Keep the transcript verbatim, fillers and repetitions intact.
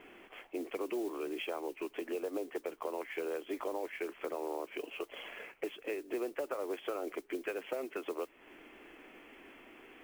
introdurre, diciamo, tutti gli elementi per conoscere, riconoscere il fenomeno mafioso. È, è diventata la questione anche più interessante, soprattutto